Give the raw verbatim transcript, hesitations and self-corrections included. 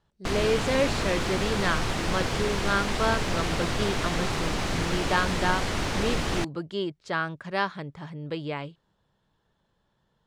Laser ꯁꯔꯖꯔꯤꯅ ꯃꯆꯨ ꯉꯥꯡꯕ ꯉꯝꯕꯒꯤ ꯑꯃꯁꯨꯡ ꯅꯨꯃꯤꯗꯥꯡꯗ ꯃꯤꯠ ꯎꯕꯒꯤ ꯆꯥꯡ ꯈꯔ ꯍꯟꯊꯍꯟꯕ ꯌꯥꯏ꯫